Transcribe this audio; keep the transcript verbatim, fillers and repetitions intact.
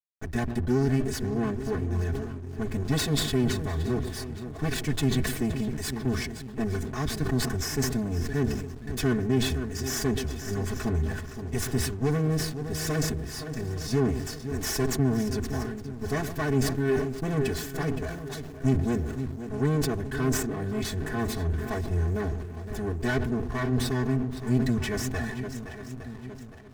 Adaptability is more important than ever. When conditions change without notice, quick strategic thinking is crucial, and with obstacles consistently impending, determination is essential in overcoming them. It's this willingness, decisiveness, and resilience that sets Marines apart. With our fighting spirit, we don't just fight battles, we win them. Marines are the constant our nation counts on to fight the unknown. Through adaptable problem solving, we do just that.